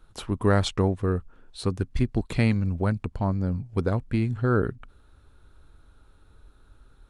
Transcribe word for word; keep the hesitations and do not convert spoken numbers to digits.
regressed over so that people came and went upon them without being heard.